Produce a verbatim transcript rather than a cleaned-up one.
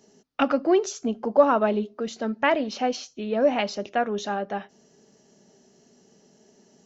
Aga kunstniku kohavalikust on päris hästi ja üheselt aru saada.